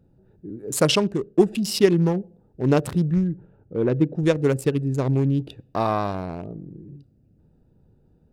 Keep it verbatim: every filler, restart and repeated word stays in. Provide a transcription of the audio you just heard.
Heu, sachant qu'officiellement, on attribue, heu, la découverte de la série des harmoniques à, mmh